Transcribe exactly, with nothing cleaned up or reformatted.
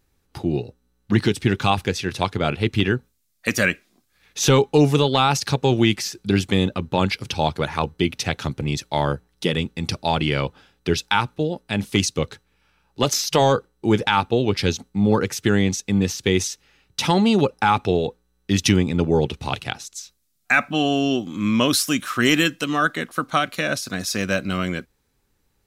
pool. Recruit's Peter Kafka is here to talk about it. Hey, Peter. Hey, Teddy. So over the last couple of weeks, there's been a bunch of talk about how big tech companies are getting into audio. There's Apple and Facebook. Let's start with Apple, which has more experience in this space. Tell me what Apple is doing in the world of podcasts. Apple mostly created the market for podcasts, and I say that knowing that